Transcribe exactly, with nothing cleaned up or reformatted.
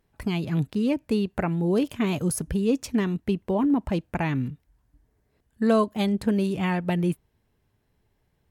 ថ្ងៃអង្គារទីប្រាំមួយខែឧសភាឆ្នាំពីរពាន់ម្ភៃប្រាំលោក Anthony Albanese